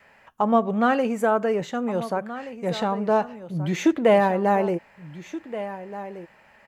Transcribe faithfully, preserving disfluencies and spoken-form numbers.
Ama bunlarla hizada yaşamıyorsak, Ama bunlarla hizada yaşamda yaşamıyorsak, düşük değerlerle düşük değerlerle